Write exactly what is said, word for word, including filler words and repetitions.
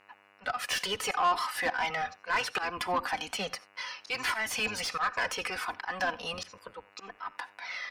Und oft steht sie auch für eine gleichbleibend hohe Qualität. Jedenfalls heben sich Markenartikel von anderen ähnlichen Produkten ab.